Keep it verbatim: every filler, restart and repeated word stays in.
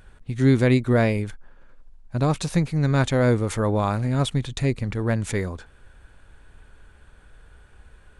He grew very grave, and after thinking the matter over for a while, he asked me to take him to Renfield.